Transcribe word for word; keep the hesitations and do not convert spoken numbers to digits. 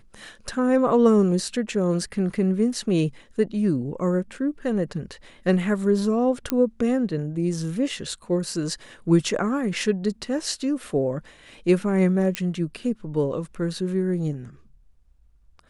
Time alone, Mister Jones, can convince me that you are a true penitent, and have resolved to abandon these vicious courses, which I should detest you for, if I imagined you capable of persevering in them.